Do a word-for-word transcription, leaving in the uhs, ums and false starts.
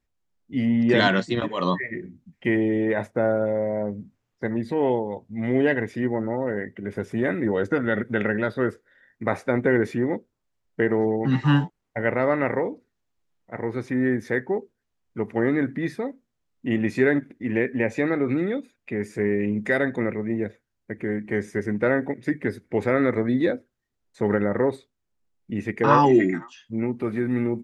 Y Claro, sí me acuerdo. que, que hasta se me hizo muy agresivo, ¿no? Eh, que les hacían, digo, este del, del reglazo es bastante agresivo, pero Ujú. agarraban arroz, arroz así seco, lo ponían en el piso y le hicieran, y le, le hacían a los niños que se hincaran con las rodillas, o sea, que, que se sentaran, con- sí, que se posaran las rodillas sobre el arroz y se quedaban Auch. minutos, diez minutos